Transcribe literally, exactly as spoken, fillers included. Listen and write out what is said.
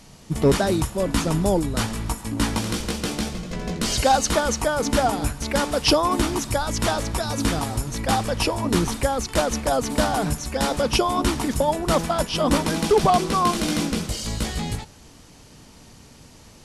Dai, forza, molla. Ska, ska, ska, ska, scapaccioni, ska, ska, ska, ska, scapaccioni, ska, ska, ska, ska, scapaccioni, ti fa una faccia come tu palloni.